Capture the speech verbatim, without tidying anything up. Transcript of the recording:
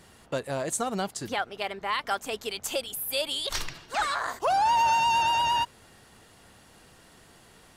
But uh, it's not enough to... Help me get him back, I'll take you to Titty City!